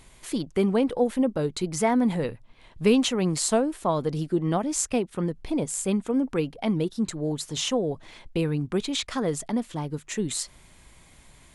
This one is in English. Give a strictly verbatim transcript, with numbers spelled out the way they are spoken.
Feet then went off in a boat to examine her, venturing so far that he could not escape from the pinnace sent from the brig and making towards the shore, bearing British colours and a flag of truce.